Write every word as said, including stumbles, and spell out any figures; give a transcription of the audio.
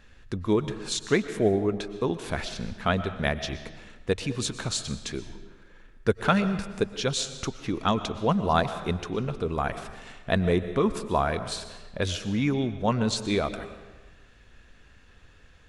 The good, straightforward, old-fashioned kind of magic that he was accustomed to. The kind that just took you out of one life into another life and made both lives as real one as the other.